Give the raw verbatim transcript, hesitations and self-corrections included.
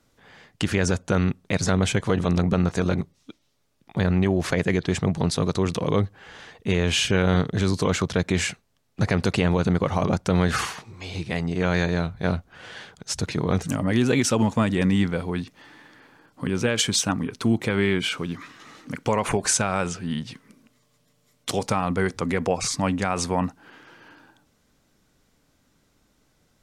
kifejezetten érzelmesek, vagy vannak benne tényleg olyan jó fejtegetős, meg boncolgatós dolgok. És, és az utolsó track is nekem tök ilyen volt, amikor hallgattam, hogy fú, még ennyi, ja, ja, ja, ja. Ez tök jó volt. Ja, meg az egész albumnak van egy ilyen íve, hogy, hogy az első szám ugye túl kevés, hogy meg parafoxáz, hogy így totál bejött a gebasz, nagy gáz van.